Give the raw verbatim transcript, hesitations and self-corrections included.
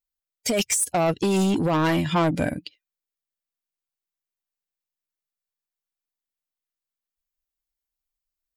Text av E Y Harburg.